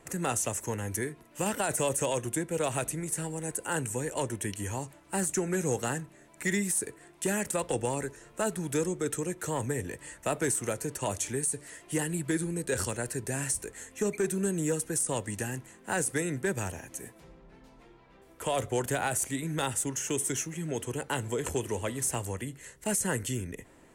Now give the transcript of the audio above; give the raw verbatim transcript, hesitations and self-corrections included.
مصرف کننده و قطعات آلوده به راحتی می تواند انواع آلودگی ها از جمله روغن، گریس، گرد و غبار و دوده رو به طور کامل و به صورت تاچلس، یعنی بدون دخالت دست یا بدون نیاز به سابیدن، از بین ببرد. کاربرد اصلی این محصول شستشوی موتور انواع خودروهای سواری و سنگین